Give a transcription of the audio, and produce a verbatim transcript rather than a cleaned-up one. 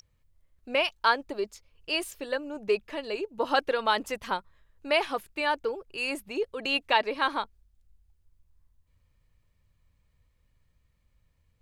ਮੈਂ ਅੰਤ ਵਿੱਚ ਇਸ ਫ਼ਿਲਮ ਨੂੰ ਦੇਖਣ ਲਈ ਬਹੁਤ ਰੋਮਾਂਚਿਤ ਹਾਂ! ਮੈਂ ਹਫ਼ਤਿਆਂ ਤੋਂ ਇਸ ਦੀ ਉਡੀਕ ਕਰ ਰਿਹਾ ਹਾਂ।